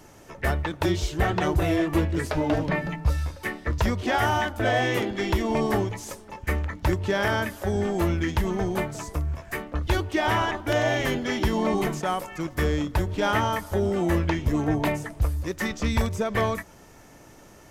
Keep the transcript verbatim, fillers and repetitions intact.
But the dish ran away with the spoon. But you can't blame the youths. You can't fool the youths. You can't blame the youths of today. You can't fool the youths. You teach the youths about